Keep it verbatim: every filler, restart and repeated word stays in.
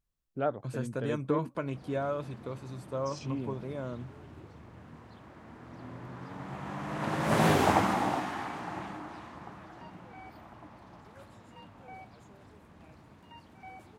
Claro, O sea, el estarían intelecto, todos paniqueados y todos asustados, no sí, podrían.